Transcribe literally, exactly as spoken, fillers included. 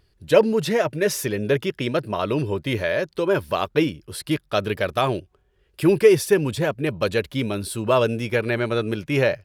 جب مجھے اپنے سلنڈر کی قیمت معلوم ہوتی ہے تو میں واقعی اس کی قدر کرتا ہوں، کیونکہ اس سے مجھے اپنے بجٹ کی منصوبہ بندی کرنے میں مدد ملتی ہے۔